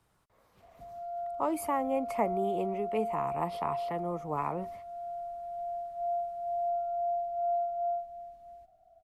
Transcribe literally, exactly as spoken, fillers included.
Oes angen tynnu unrhyw beth arall allan o'r wal?